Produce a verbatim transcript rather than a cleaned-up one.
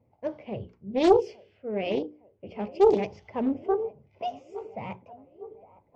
Okay, these three, which are two next, come from this set.